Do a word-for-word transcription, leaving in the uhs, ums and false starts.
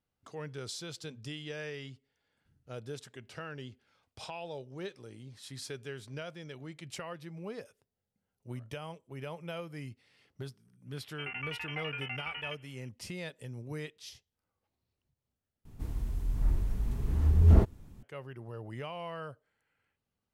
according to Assistant D A, uh, District Attorney Paula Whitley, she said there's nothing that we could charge him with. We right. don't. We don't know the Mister Mister Miller did not know the intent in which recovery to where we are.